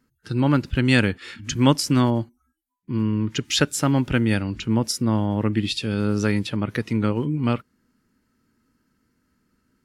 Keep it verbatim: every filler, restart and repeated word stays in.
ten moment premiery, czy mocno, czy przed samą premierą, czy mocno robiliście zajęcia marketingowe,